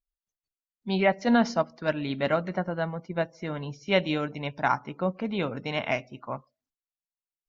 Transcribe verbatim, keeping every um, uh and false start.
Migrazione al software libero dettata da motivazioni sia di ordine pratico che di ordine etico.